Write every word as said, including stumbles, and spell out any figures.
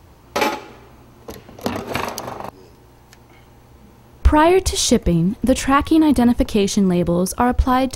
Prior to shipping, the tracking identification labels are applied